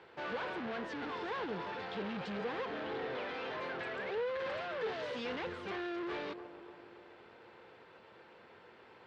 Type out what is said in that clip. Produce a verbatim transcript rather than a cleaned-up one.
Blossom wants you to play. Can you do that? See you next time.